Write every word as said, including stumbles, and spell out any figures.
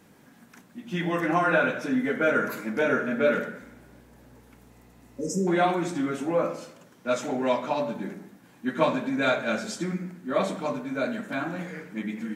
You keep working hard at it until you get better and better and better. That's what we always do as royals. That's what we're all called to do. You're called to do that as a student. You're also called to do that in your family, maybe through